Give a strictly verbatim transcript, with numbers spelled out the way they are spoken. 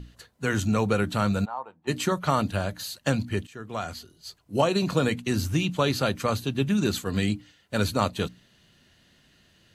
There's no better time than now to ditch your contacts and pitch your glasses. Whiting Clinic is the place I trusted to do this for me, and it's not just